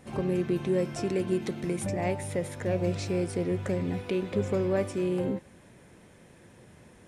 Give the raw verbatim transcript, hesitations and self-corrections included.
आपको मेरी वीडियो अच्छी लगी तो please like subscribe and share ज़रूर करना। Thank you for watching.